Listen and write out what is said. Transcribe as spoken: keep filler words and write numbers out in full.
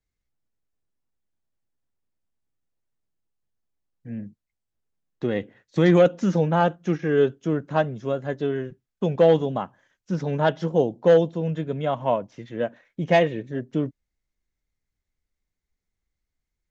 嗯。对，所以说自从他就是就是他，你说他就是动高宗嘛，自从他之后，高宗这个庙号其实一开始是就是